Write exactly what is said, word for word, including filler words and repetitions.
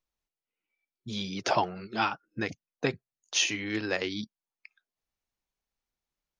兒童壓力的處理